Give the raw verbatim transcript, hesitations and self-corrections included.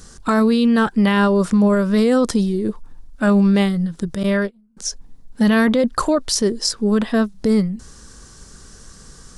Are we not now of more avail to you, O men of the Barrens, than our dead corpses would have been?